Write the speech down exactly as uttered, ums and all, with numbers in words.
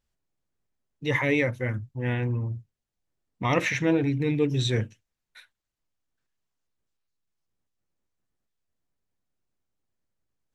دي حقيقة فعلا يعني. ما اعرفش اشمعنى الاتنين دول بالذات.